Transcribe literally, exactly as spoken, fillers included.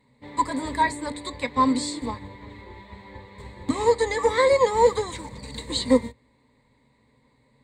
Bu kadının karşısında tutuk yapan bir şey var. Ne oldu? Ne bu halin? Ne oldu? Çok kötü bir şey oldu.